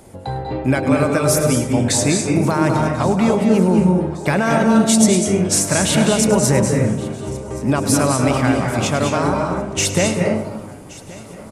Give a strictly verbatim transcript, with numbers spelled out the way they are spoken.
Nakladatelství Voxy uvádí audioknihu Kanálníčci strašidla z podzemí. Napsala Michaela Fischerová, čte